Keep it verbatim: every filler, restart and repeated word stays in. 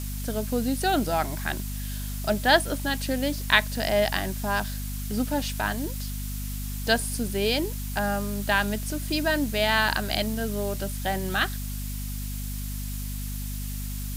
Position sorgen kann. Und das ist natürlich aktuell einfach super spannend, das zu sehen, ähm, da mitzufiebern, wer am Ende so das Rennen macht.